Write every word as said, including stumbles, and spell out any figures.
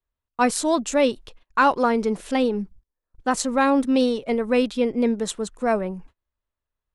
I saw Drake, outlined in flame, that around me in a radiant nimbus was growing.